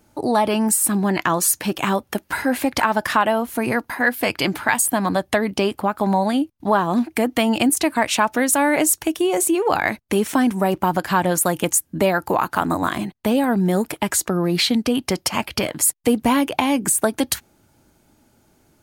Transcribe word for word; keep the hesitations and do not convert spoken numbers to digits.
letting someone else pick out the perfect avocado for your perfect impress them on the third date guacamole? Well, good thing Instacart shoppers are as picky as you are. They find ripe avocados like it's their guac on the line. They are milk expiration date detectives. They bag eggs like the... Tw-